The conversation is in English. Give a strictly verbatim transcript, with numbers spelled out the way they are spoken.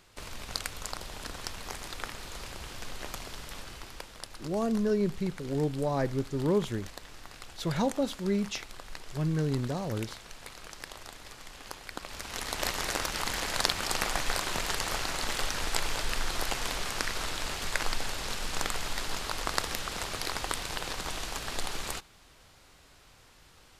One million people worldwide with the rosary. So help us reach one million dollars.